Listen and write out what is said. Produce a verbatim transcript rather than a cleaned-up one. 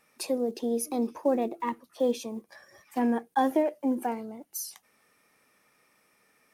utilities and ported applications from other environments.